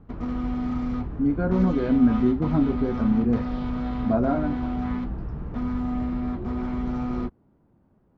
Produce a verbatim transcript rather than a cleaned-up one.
މިގަރުނުގެ އެންމެ ދިގުހަނދުގޭތަ މިރޭ ބަލާނެ